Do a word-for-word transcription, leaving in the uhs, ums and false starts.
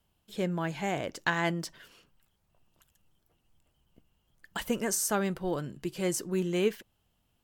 in my head. And I think that's so important, because we live